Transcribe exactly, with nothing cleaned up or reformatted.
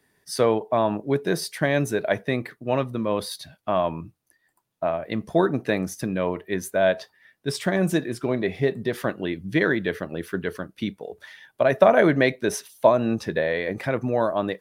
So um, with this transit, I think one of the most um, uh, important things to note is that this transit is going to hit differently, very differently for different people. But I thought I would make this fun today and kind of more on the